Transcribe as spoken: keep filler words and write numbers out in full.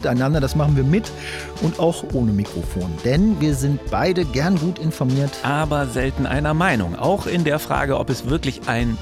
miteinander. Das machen wir mit und auch ohne Mikrofon. Denn wir sind beide gern gut informiert. Aber selten einer Meinung. Auch in der Frage, ob es wirklich ein